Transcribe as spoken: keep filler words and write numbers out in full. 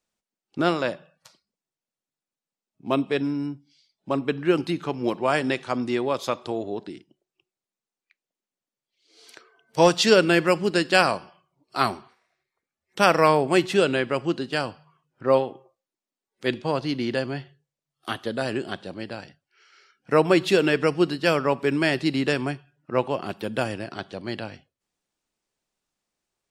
นั่นแหละมันเป็นมันเป็นเรื่องที่ขมวดไว้ในคำเดียวว่าสัทโธโหติพอเชื่อในพระพุทธเจ้าอ้าวถ้าเราไม่เชื่อในพระพุทธเจ้าเราเป็นพ่อที่ดีได้ไหมอาจจะได้หรืออาจจะไม่ได้เราไม่เชื่อในพระพุทธเจ้าเราเป็นแม่ที่ดีได้ไหมเราก็อาจจะได้และอาจจะไม่ได้